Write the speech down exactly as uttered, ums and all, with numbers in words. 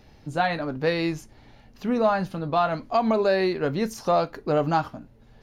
Zayin Amud Beis, three lines from the bottom. Amar le Rav Yitzchak le Rav Nachman.